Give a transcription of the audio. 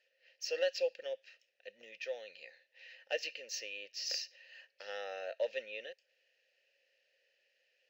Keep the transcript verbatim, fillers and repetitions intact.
So let's open up a new drawing here. As you can see, it's uh, oven unit.